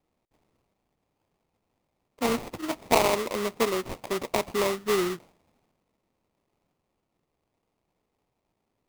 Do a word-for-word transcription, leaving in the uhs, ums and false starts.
Posting a farm in the village called Edlow View.